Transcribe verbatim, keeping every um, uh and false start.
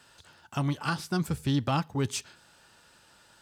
And we asked them for feedback, which